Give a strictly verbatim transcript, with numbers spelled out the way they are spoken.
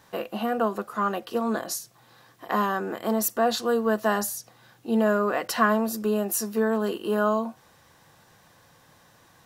handle the chronic illness. Um, and especially with us, you know, at times being severely ill.